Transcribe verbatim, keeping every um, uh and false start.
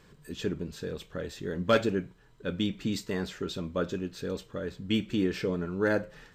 It should have been sales price here. And budgeted, uh, B P stands for some budgeted sales price. B P is shown in red.